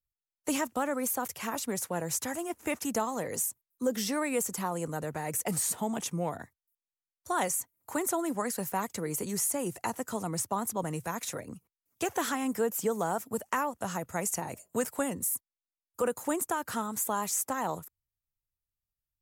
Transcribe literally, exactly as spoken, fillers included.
They have buttery soft cashmere sweaters starting at fifty dollars, luxurious Italian leather bags, and so much more. Plus, Quince only works with factories that use safe, ethical, and responsible manufacturing. Get the high-end goods you'll love without the high price tag with Quince. Go to quince.com slash style.